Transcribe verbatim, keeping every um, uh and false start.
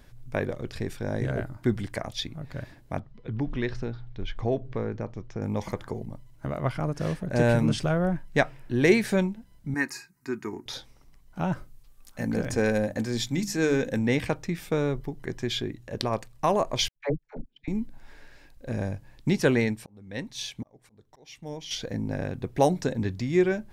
bij de uitgeverij ja, ja. op publicatie. Okay. Maar het, het boek ligt er, dus ik hoop uh, dat het uh, nog gaat komen. En waar, waar gaat het over? Tipje um, van de sluier? Ja, leven met de dood. Ah, en, okay. het, uh, en het is niet uh, een negatief uh, boek. Het, is, uh, het laat alle aspecten zien. Uh, niet alleen van de mens, maar ook van de kosmos en uh, de planten en de dieren.